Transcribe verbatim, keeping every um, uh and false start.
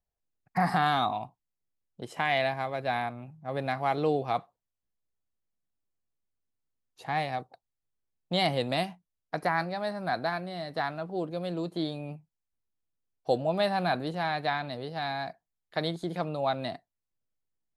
อ้าวไม่ใช่แล้วครับอาจารย์เขาเป็นนักวาดรูปครับใช่ครับเนี่ยเห็นไหมอาจารย์ก็ไม่ถนัดด้านเนี่ยอาจารย์นะพูดก็ไม่รู้จริงผมก็ไม่ถนัดวิชาอาจารย์เนี่ยวิชาคณิตคิดคำนวณเนี่ย